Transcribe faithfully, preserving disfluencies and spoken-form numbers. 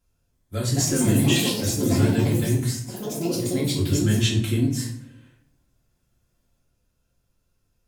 Was ist der Mensch, dass du seiner gedenkst, und das Menschenkind,